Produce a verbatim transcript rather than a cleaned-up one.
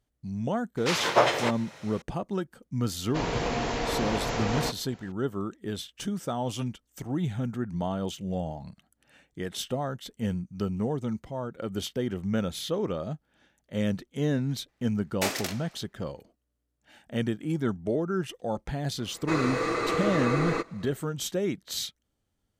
Marcus from Republic, Missouri says the Mississippi River is two thousand three hundred miles long. It starts in the northern part of the state of Minnesota and ends in the Gulf of Mexico. And it either borders or passes through ten different states.